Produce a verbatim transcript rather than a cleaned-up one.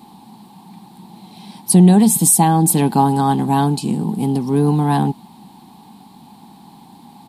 So notice the sounds that are going on around you, in the room around you.